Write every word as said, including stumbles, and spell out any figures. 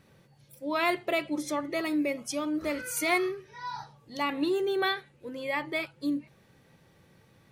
Fue el precursor de la invención del Zen, la mínima unidad de intensidad.